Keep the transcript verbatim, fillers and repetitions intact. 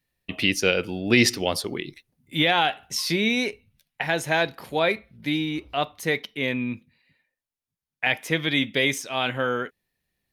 pizza at least once a week. Yeah, she has had quite the uptick in activity based on her